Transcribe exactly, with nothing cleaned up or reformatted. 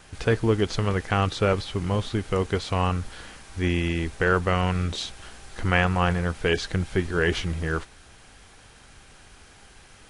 take a look at some of the concepts, but mostly focus on the bare bones command line interface configuration here.